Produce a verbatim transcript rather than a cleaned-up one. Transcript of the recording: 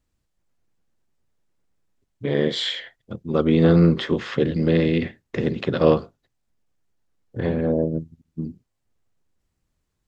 ماشي، يلا بينا نشوف فيلم تاني كده. اه آه،